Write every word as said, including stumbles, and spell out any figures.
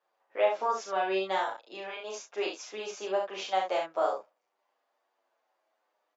Raffles Marina, Uriani Street, Sri Siva Krishna Temple.